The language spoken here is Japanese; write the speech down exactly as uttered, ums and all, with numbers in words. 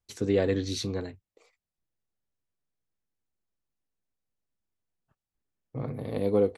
人でやれる自信がない。まあね、英語力